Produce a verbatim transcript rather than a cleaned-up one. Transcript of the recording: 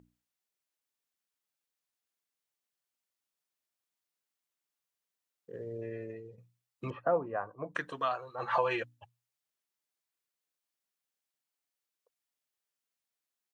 آآ مش أوي يعني، ممكن تبقى عن عن هويّة.